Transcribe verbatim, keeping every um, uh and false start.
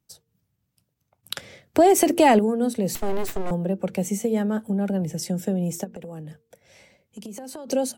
Puede ser que a algunos les suene su nombre porque así se llama una organización feminista peruana. Y quizás otros